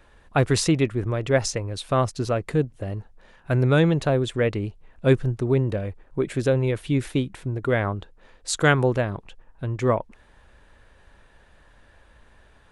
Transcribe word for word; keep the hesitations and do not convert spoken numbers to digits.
I proceeded with my dressing as fast as I could then, and the moment I was ready, opened the window, which was only a few feet from the ground, scrambled out, and dropped.